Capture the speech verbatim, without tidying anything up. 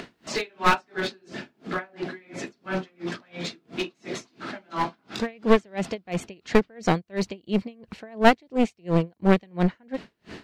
State of Alaska versus Bradley Griggs. It's one J twenty-two eight sixty criminal. Griggs was arrested by state troopers on Thursday evening for allegedly stealing more than one hundred